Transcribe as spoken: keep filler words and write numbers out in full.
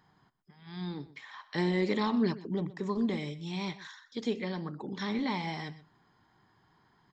Ừm, ê, cái đó là cũng là một cái vấn đề nha. Chứ thiệt ra là mình cũng thấy là